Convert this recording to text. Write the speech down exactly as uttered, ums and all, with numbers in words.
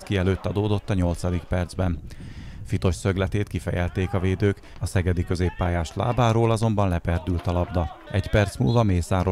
ki előtt adódott a nyolcadik percben. Fitos szögletét kifejelték a védők, a szegedi középpályás lábáról azonban leperdült a labda. Egy perc múlva Mészáros